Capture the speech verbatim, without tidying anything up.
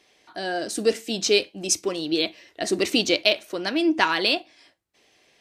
uh, superficie disponibile. La superficie è fondamentale